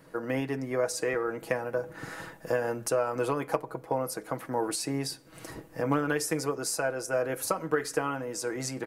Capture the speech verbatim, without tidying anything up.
are made in the U S A or in Canada, and um, there's only a couple components that come from overseas. And one of the nice things about this set is that if something breaks down on these, they're easy to